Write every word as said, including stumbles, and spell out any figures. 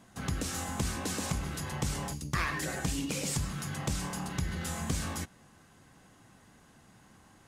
I'm gonna beat this.